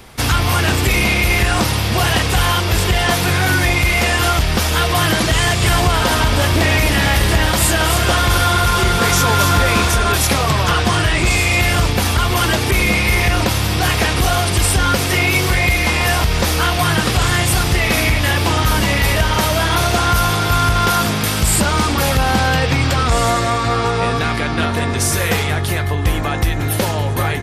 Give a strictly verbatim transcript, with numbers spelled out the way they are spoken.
Say I can't believe I didn't fall right.